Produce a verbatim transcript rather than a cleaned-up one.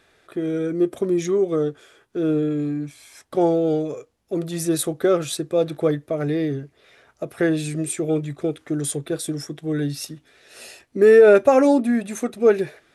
Que mes premiers jours, euh, euh, quand on me disait soccer, je sais pas de quoi il parlait. Après, je me suis rendu compte que le soccer, c'est le football ici. Mais euh, parlons du, du football.